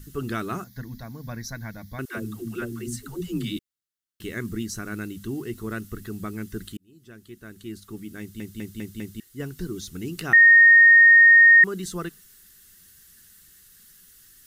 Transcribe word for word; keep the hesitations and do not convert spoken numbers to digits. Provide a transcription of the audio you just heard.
Penggalak terutama barisan hadapan dan kumpulan berisiko tinggi. K M beri saranan itu ekoran perkembangan terkini jangkitan kes COVID sembilan belas yang terus meningkat. Disuarakan